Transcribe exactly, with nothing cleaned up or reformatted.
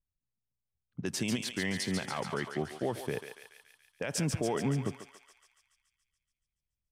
The team experiencing the outbreak will forfeit. That's important